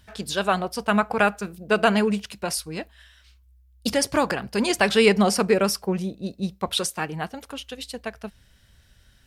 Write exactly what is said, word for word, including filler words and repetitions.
Takie drzewa, no co tam akurat do danej uliczki pasuje. I to jest program. To nie jest tak, że jedno sobie rozkuli i, i poprzestali na tym, tylko rzeczywiście tak to...